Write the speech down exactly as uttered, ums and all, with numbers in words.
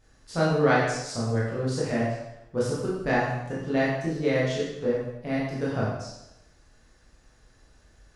Sunrise, somewhere close ahead, was a footpath that led to the edge of the cliff and to the hut.